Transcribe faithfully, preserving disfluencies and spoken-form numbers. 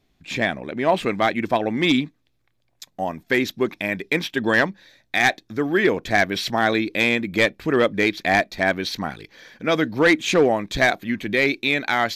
channel. Let me also invite you to follow me on Facebook and Instagram at The Real Tavis Smiley, and get Twitter updates at Tavis Smiley. Another great show on tap for you today in our